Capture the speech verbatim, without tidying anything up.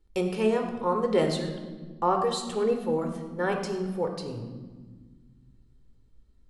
In Camp on the Desert, August twenty-fourth, nineteen fourteen.